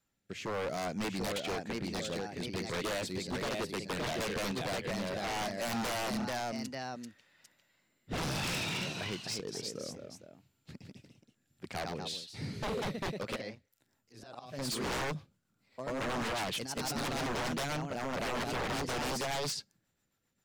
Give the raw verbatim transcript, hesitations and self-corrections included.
For sure, uh, maybe sure, next year, uh, maybe next year, because Big Red, yes, Big Red, yes, Big Red, back in there, and um, and um, I hate to say this though, the Cowboys. Okay, is that offense real? Or oh my gosh, it's not a rundown, but I want to throw it out there, guys.